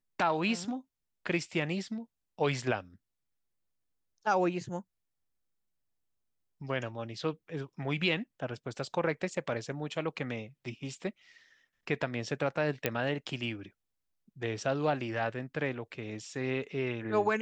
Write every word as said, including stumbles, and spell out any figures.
¿Taoísmo, mm. cristianismo o islam? Taoísmo. Bueno, Moni, eso es muy bien, la respuesta es correcta y se parece mucho a lo que me dijiste, que también se trata del tema del equilibrio, de esa dualidad entre lo que es eh, Lo el... bueno